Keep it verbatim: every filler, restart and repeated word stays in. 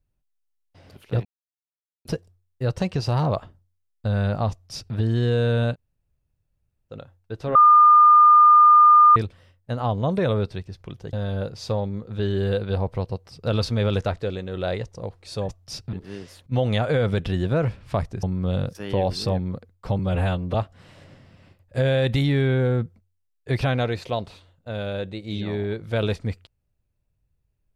Jag, t- jag tänker så här va. Uh, att vi uh, vi tar till en annan del av utrikespolitik uh, som vi, vi har pratat, eller som är väldigt aktuell i nuläget och som Precis. många överdriver faktiskt om uh, vad som kommer hända. Uh, det är ju Ukraina-Ryssland. Uh, det är ja. ju väldigt mycket